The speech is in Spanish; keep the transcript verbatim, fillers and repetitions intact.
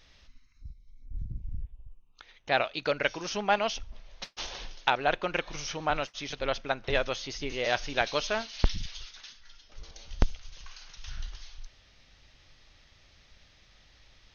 Claro, y con recursos humanos, hablar con recursos humanos, si eso te lo has planteado, si sigue así la cosa.